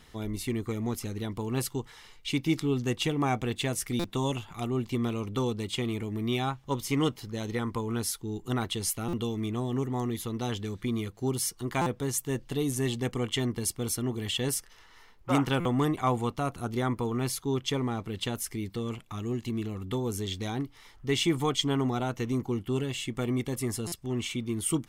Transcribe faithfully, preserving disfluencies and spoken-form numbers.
o emisiune cu emoții, Adrian Păunescu, și titlul de cel mai apreciat scriitor al ultimelor două decenii în România, obținut de Adrian Păunescu în acest an, două mii nouă, în urma unui sondaj de opinie curs, în care peste treizeci de procente, sper să nu greșesc, dintre români au votat Adrian Păunescu cel mai apreciat scriitor al ultimilor douăzeci de ani, deși voci nenumărate din cultură și, permiteți-mi să spun, și din subcultură,